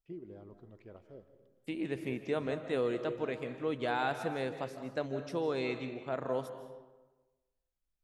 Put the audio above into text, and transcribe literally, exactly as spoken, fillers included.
a lo que uno quiera hacer. Sí, definitivamente. Ahorita, por ejemplo, ya se me facilita mucho eh, dibujar rostros